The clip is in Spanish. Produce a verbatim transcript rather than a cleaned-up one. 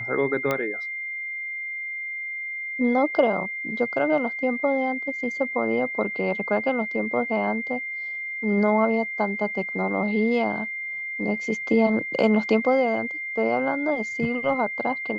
¿Es algo que tú harías? No creo. Yo creo que en los tiempos de antes sí se podía, porque recuerda que en los tiempos de antes no había tanta tecnología, no existían, en los tiempos de antes, estoy hablando de siglos atrás, que